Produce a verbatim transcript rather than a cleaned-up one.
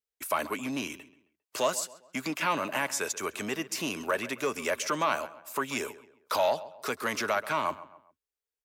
You find what you need. Plus, you can count on access to a committed team ready to go the extra mile for you. Call, click Grainger dot com,